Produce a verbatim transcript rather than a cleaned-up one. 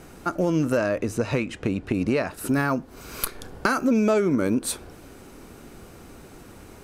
That one there is the H P P D F. Now, at the moment,